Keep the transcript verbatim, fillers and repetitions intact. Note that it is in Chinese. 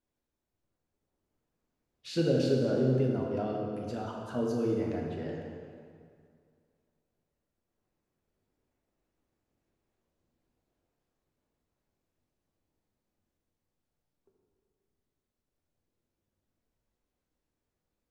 是的，是的，用电脑比较比较好操作一点，感觉。